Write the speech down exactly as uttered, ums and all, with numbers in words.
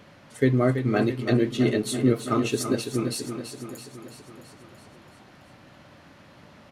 Trademark manic energy and stream of consciousness.